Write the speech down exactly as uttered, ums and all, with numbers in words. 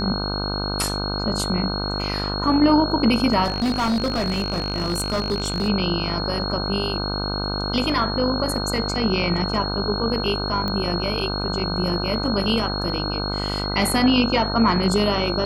सच में हम लोगों को भी देखिए रात में काम तो करना ही पड़ता है, उसका कुछ भी नहीं है अगर कभी। लेकिन आप लोगों का सबसे अच्छा ये है ना कि आप लोगों को अगर एक काम दिया गया है, एक प्रोजेक्ट दिया गया है तो वही आप करेंगे। ऐसा नहीं है कि आपका मैनेजर आएगा